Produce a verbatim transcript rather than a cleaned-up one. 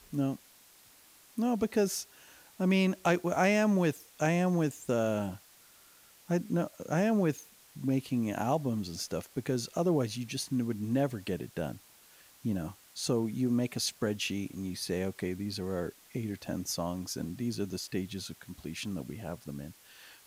No, no, because, I mean, I, I am with, I am with, uh, I no, I am with making albums and stuff, because otherwise you just would never get it done, you know. So you make a spreadsheet and you say, okay, these are our eight or ten songs, and these are the stages of completion that we have them in.